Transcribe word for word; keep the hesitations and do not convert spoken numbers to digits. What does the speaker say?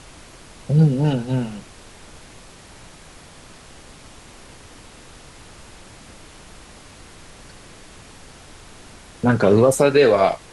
うんうんうん。なんか噂では、